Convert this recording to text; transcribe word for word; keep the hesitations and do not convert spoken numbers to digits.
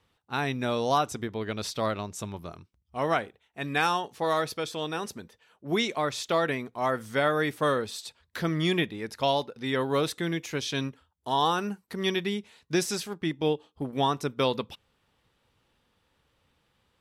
I know lots of people are going to start on some of them. All right. And now for our special announcement. We are starting our very first community. It's called the Orozco Nutrition On Community. This is for people who want to build a